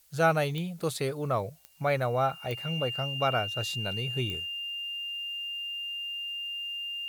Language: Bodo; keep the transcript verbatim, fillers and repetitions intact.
जानायनि दसे उनाव माइनावआ आइखां बायखां बारा जासिनानै होयो।